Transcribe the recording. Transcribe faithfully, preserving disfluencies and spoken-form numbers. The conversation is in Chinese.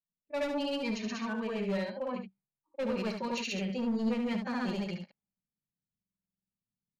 中医检察委员会会委托指定医院办理